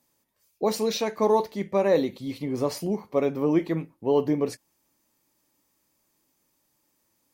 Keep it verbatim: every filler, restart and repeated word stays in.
Ось лише короткий перелік їхніх заслуг перед великим Володимирським